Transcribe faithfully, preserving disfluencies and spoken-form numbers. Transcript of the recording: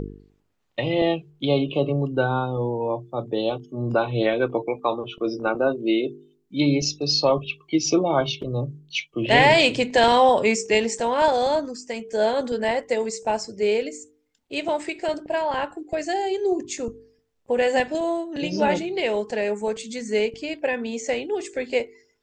É, e aí querem mudar o alfabeto, mudar a regra pra colocar umas coisas nada a ver. E aí esse pessoal, tipo, que se lasque, né? Tipo, É, e gente, que estão, eles estão há anos tentando, né, ter o espaço deles e vão ficando para lá com coisa inútil. Por exemplo, exato. linguagem neutra. Eu vou te dizer que para mim isso é inútil, porque